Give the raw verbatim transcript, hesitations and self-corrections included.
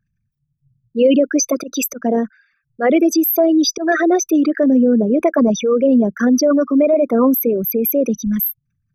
入力したテキストから、まるで実際に人が話しているかのような豊かな表現や感情が込められた音声を生成できます。